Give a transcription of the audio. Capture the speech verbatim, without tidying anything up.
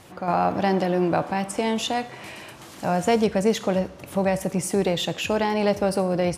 Rendelünk be a páciensek. Az egyik az iskolafogászati szűrések során, illetve az óvodai